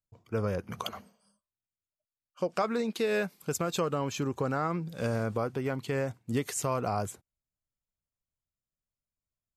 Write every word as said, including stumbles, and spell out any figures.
روایت میکنم. خب قبل اینکه قسمت چهاردهم شروع کنم باید بگم که یک سال از